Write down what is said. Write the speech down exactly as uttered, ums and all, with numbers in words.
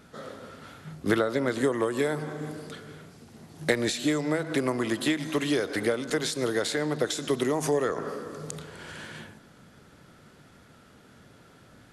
Δηλαδή, με δύο λόγια, ενισχύουμε την ομιλική λειτουργία, την καλύτερη συνεργασία μεταξύ των τριών φορέων.